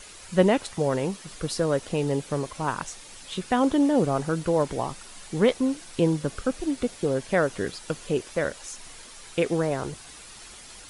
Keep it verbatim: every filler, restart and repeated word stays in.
The next morning, as Priscilla came in from a class, she found a note on her door block, written in the perpendicular characters of Kate Ferris. It ran,